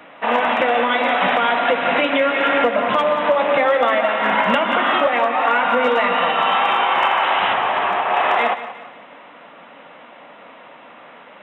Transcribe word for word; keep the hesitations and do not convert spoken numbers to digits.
North Carolina, a five six senior from Apollo, North Carolina, number twelve, Aubrey Latham.